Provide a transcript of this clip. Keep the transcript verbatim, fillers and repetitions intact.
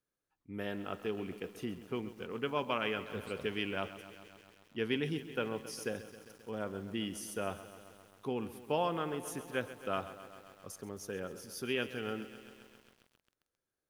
Men att det är olika tidpunkter. Och det var bara egentligen för att jag ville att jag ville hitta något sätt och även visa golfbanan i sitt rätta, vad ska man säga, så det är egentligen en